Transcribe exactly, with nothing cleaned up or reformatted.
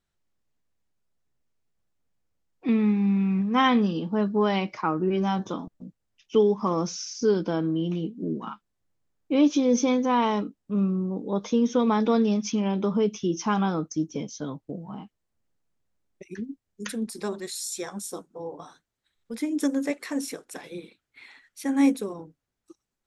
嗯，那你会不会考虑那种租合式的迷你屋啊？因为其实现在，嗯，我听说蛮多年轻人都会提倡那种极简生活，哎，你怎么知道我在想什么啊？我最近真的在看小宅耶，像那种